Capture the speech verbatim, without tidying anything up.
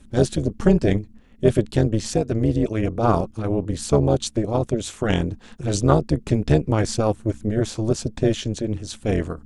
As to the printing, if it can be set immediately about, I will be so much the author's friend as not to content myself with mere solicitations in his favor.